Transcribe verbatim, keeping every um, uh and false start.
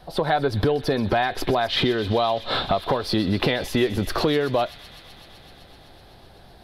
Also have this built-in backsplash here as well. Of course, you, you can't see it because it's clear, but